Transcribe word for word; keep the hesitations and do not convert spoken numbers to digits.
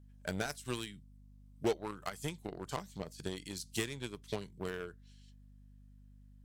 And that's really what we're, I think what we're talking about today is getting to the point where